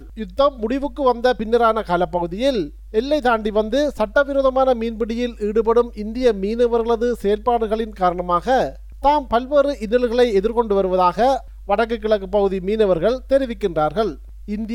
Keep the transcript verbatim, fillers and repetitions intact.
யுத்தம் முடிவுக்கு வந்த பின்னரான காலப்பகுதியில் எல்லை தாண்டி வந்து சட்டவிரோதமான மீன்பிடியில் ஈடுபடும் இந்திய மீனவர்களது செயற்பாடுகளின் காரணமாக தாம் பல்வேறு இன்னல்களை எதிர்கொண்டு வருவதாக வடக்கு கிழக்கு பகுதி மீனவர்கள் தெரிவிக்கின்றார்கள். இந்திய